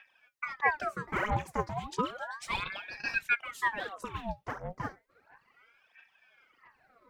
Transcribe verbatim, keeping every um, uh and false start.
È stato deciso.